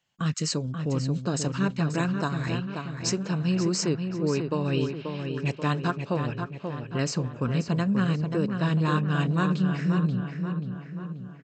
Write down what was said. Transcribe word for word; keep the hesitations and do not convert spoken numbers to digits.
อาจจะส่งผลต่อสภาพทางร่างกายซึ่งทำให้รู้สึกป่วยบ่อยขาดการพักผ่อนและส่งผลให้พนักงานเกิดการลางานมากยิ่งขึ้น